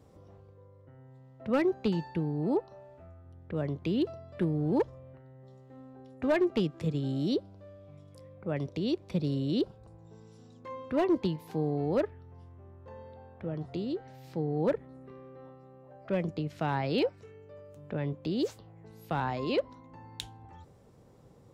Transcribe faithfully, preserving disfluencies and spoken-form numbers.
twenty-two, twenty-two, twenty-three, twenty-three, twenty-four, twenty-four, twenty-five, twenty-five,